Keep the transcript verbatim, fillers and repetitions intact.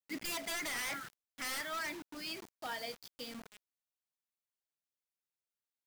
Educated at Harrow and Queen's College, Cambridge.